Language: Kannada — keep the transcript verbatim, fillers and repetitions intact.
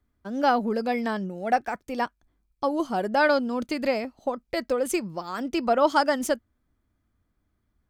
ನಂಗ್ ಆ ಹುಳಗಳ್ನ ನೋಡಕ್ಕಾಗ್ತಿಲ್ಲ. ಅವು ಹರ್ದಾಡೋದ್ ನೋಡ್ತಿದ್ರೆ ಹೊಟ್ಟೆ ತೊಳ್ಸಿ ವಾಂತಿ ಬರೋ ಹಾಗ್ ಅನ್ಸತ್ತೆ.